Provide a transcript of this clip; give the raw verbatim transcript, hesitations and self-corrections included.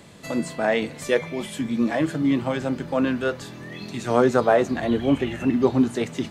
von zwei sehr großzügigen Einfamilienhäusern begonnen wird. Diese Häuser weisen eine Wohnfläche von über hundertsechzig